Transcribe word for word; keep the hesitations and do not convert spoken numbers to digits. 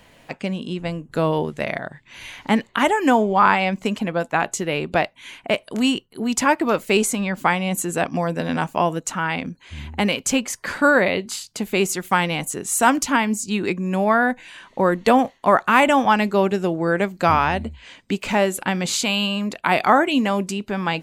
Can he even go there? And I don't know why I'm thinking about that today, but it, we we talk about facing your finances at More Than Enough all the time. And it takes courage to face your finances. Sometimes you ignore or don't, or I don't want to go to the Word of God because I'm ashamed. I already know deep in my